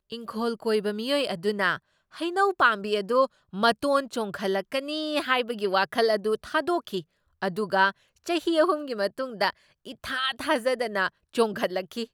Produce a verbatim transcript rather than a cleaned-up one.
ꯏꯪꯈꯣꯜ ꯀꯣꯏꯕ ꯃꯤꯑꯣꯏ ꯑꯗꯨꯅ ꯍꯩꯅꯧ ꯄꯥꯝꯕꯤ ꯑꯗꯨ ꯃꯇꯣꯟ ꯆꯣꯡꯈꯠꯂꯛꯀꯅꯤ ꯍꯥꯏꯕꯒꯤ ꯋꯥꯈꯜ ꯑꯗꯨ ꯊꯥꯗꯣꯛꯈꯤ ꯑꯗꯨꯒ ꯆꯍꯤ ꯑꯍꯨꯝꯒꯤ ꯃꯇꯨꯡꯗ ꯏꯊꯥ ꯊꯥꯖꯗꯅ ꯆꯣꯡꯈꯠꯂꯛꯈꯤ꯫